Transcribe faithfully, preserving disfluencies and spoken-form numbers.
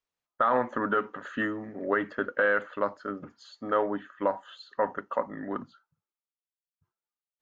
Down through the perfume-weighted air fluttered the snowy fluffs of the cottonwoods.